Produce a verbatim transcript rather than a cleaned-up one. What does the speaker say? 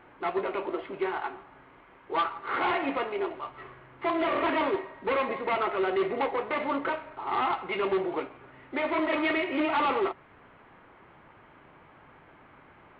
naa bu dal ko do sujaan wa khaifan min Allah foog nga ragal borom bi subhanahu wa ta'ala ne bu ma ko deful kat ah dina ma mbugal mais foog nga ñeme lii alal la